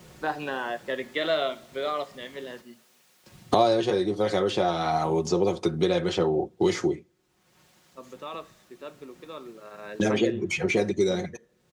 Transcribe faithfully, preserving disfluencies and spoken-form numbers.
فاحنا كرجاله بنعرف نعملها دي. اه يا باشا، تجيب فراخ يا باشا وتظبطها في التتبيله يا باشا و- واشوي. طب بتعرف تتبل وكده ولا لا مش قد الحاجه؟ مش مش قد كده.